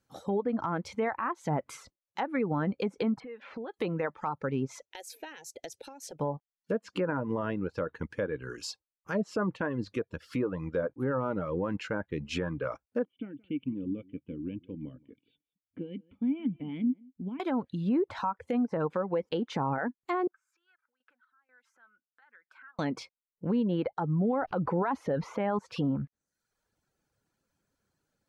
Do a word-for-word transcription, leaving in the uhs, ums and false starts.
holding on to their assets. Everyone is into flipping their properties as fast as possible. Let's get online with our competitors. I sometimes get the feeling that we're on a one-track agenda. Let's start taking a look at the rental markets. Good plan, Ben. Why don't you talk things over with H R and see if we can hire some better talent? We need a more aggressive sales team.